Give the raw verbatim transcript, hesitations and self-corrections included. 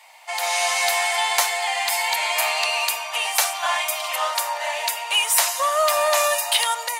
It's like your name. It's like your name.